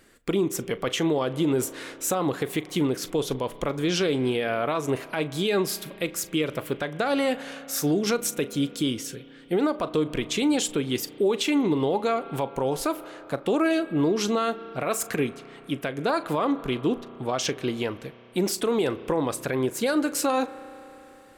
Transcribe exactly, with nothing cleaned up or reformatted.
В принципе, почему один из самых эффективных способов продвижения разных агентств, экспертов и так далее служат статьи-кейсы. Именно по той причине, что есть очень много вопросов, которые нужно раскрыть, и тогда к вам придут ваши клиенты. Инструмент промо-страниц Яндекса